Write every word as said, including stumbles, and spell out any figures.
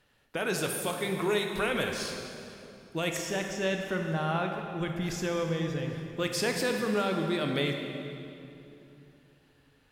That is a fucking great premise. Like sex ed from Nog would be so amazing. Like sex ed from Nog would be amazing.